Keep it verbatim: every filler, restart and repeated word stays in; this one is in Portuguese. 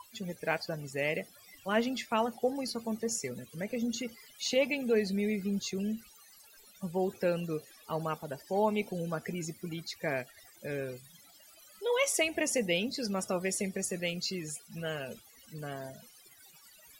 um retrato da miséria. Lá a gente fala como isso aconteceu, né? Como é que a gente chega em dois mil e vinte e um voltando ao mapa da fome, com uma crise política, uh, não é sem precedentes, mas talvez sem precedentes na, na,